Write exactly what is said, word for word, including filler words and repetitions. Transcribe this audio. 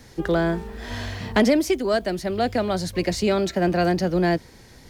Clar. Ens hem situat, em sembla, que amb les explicacions que d'entrada ens ha donat